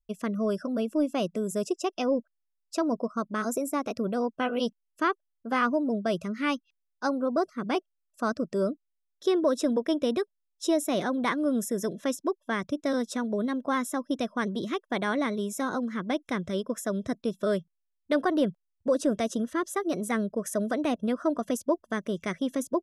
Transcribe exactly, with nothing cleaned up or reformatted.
phản hồi không mấy vui vẻ từ giới chức trách e u. Trong một cuộc họp báo diễn ra tại thủ đô Paris, Pháp vào hôm bảy tháng hai, ông Robert Habeck, Phó Thủ tướng kiêm Bộ trưởng Bộ Kinh tế Đức, chia sẻ ông đã ngừng sử dụng Facebook và Twitter trong bốn năm qua sau khi tài khoản bị hack và đó là lý do ông Habeck cảm thấy cuộc sống thật tuyệt vời. Đồng quan điểm, Bộ trưởng Tài chính Pháp xác nhận rằng cuộc sống vẫn đẹp nếu không có Facebook và kể cả khi Facebook